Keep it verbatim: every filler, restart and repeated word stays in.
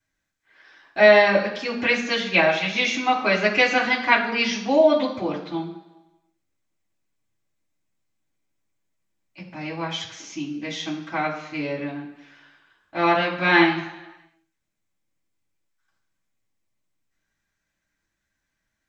Ah, aqui o preço das viagens. Diz-me uma coisa, queres arrancar de Lisboa ou do Porto? Epá, eu acho que sim, deixa-me cá ver. Ora bem,